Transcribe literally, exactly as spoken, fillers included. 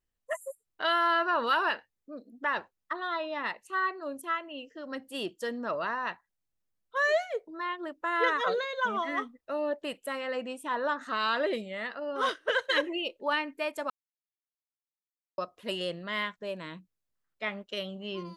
เออแบบว่าแบบแบบอะไรอ่ะชาตินู้นชาตินี้คือมาจีบจนแบบว่าเฮ้ยมากหรือเปล่าอย่างนั้นเลยเหรอเนี่ยเออติดใจอะไรดิฉันเหรอคะอะไรอย่างเงี้ยเออทั้งที่อ้วนเจ๊จะบอกว่าเพลนมากเลยนะกางเกงยีน